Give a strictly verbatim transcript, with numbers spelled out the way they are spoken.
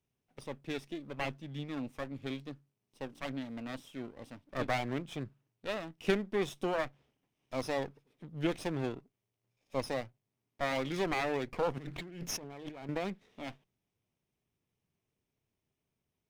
Altså P S G var bare, de lignede nogle fucking helte. Så betragtninger man også jo, altså... Og Bayern München. Ja, ja. Kæmpe stor, altså, virksomhed. Altså, og lige så meget corporate greed som alle de andre, ikke? Ja.